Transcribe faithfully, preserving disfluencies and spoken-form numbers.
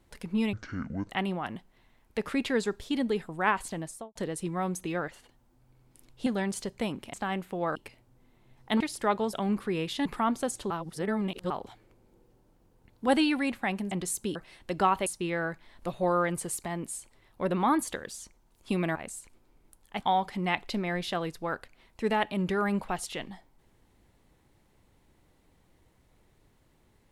to communicate with anyone. The creature is repeatedly harassed and assaulted as he roams the earth. He learns to think and stand for, and struggles own creation prompts us to allow. Whether you read Frankenstein to speak, the gothic sphere, the horror and suspense, or the monsters, human or otherwise, I all connect to Mary Shelley's work through that enduring question.